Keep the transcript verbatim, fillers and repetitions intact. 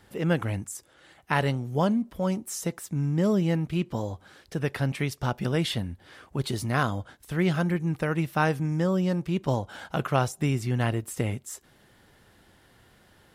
immigrants, adding one point six million people to the country's population, which is now three hundred thirty-five million people across these United States.